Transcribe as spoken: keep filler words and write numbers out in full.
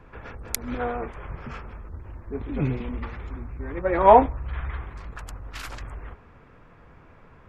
And, uh, this is something. Anybody home?